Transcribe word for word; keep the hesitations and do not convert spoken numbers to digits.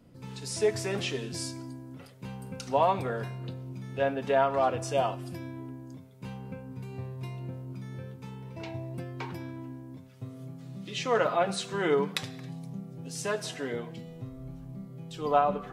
to six inches longer than the down rod itself. Be sure to unscrew the set screw to allow the